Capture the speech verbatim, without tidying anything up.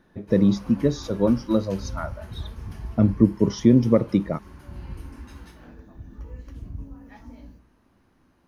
Característiques segons les alçades, en proporcions verticals.